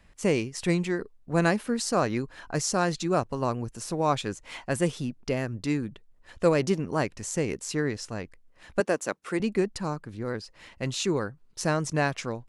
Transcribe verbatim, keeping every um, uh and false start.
Say, stranger, when I first saw you, I sized you up along with the Siwashes as a heap damn dude, though I didn't like to say it serious-like. But that's a pretty good talk of yours, and sure, sounds natural.